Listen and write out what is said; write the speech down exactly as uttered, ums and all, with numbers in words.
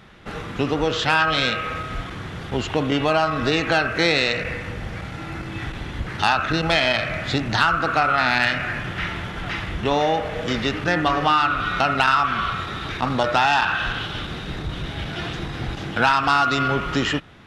सूत गोस्वामी उसको विवरण दे करके आखिरी में सिद्धांत कर रहे हैं जो ये जितने भगवान का नाम हम बताया रामादि मूर्ति